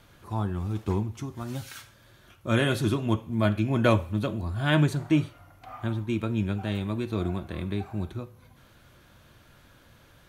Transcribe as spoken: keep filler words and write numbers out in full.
Coi nó hơi tối một chút bác nhé. Ở đây là sử dụng một bán kính nguồn đồng, nó rộng khoảng hai mươi xăng ti mét. hai mươi xăng ti mét bác nhìn găng tay bác biết rồi đúng không ạ? Tại em đây không có thước.